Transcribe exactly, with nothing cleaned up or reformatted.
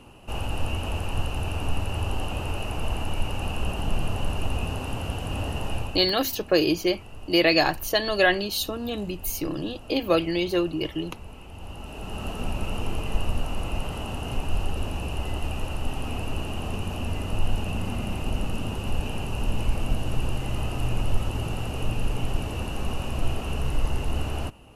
Nel nostro paese le ragazze hanno grandi sogni e ambizioni e vogliono esaudirli.